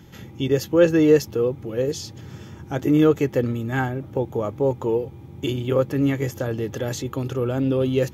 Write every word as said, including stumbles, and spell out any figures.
Y después de esto, pues, ha tenido que terminar poco a poco y yo tenía que estar detrás y controlando, y esto